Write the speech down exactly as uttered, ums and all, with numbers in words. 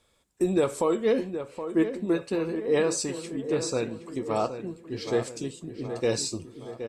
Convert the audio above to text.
In der Folge, in der Folge widmete er sich wieder seinen privaten, geschäftlichen Interessen.